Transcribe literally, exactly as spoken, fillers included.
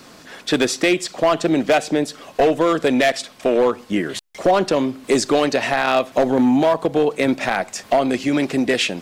to the state's quantum investments over the next four years. Quantum is going to have a remarkable impact on the human condition.